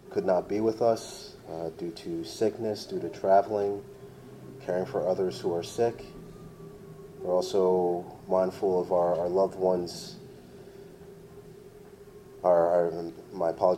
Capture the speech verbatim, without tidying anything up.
could not be with us uh, due to sickness, due to traveling, caring for others who are sick. We're also mindful of our, our loved ones. Our, our, my apologies.